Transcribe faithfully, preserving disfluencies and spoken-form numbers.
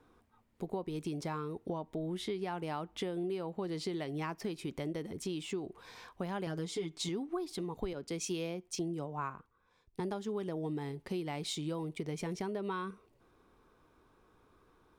不过别紧张，我不是要聊蒸馏或者是冷压萃取等等的技术，我要聊的是植物为什么会有这些精油啊？难道是为了我们可以来使用觉得香香的吗？